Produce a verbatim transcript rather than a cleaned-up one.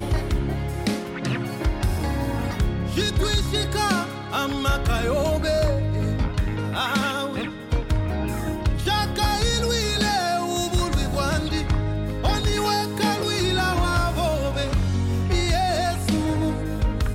Jituishika amakayobe awe Shaka ilwile ubulwi wandi Oniweka lwila wavobe Yesu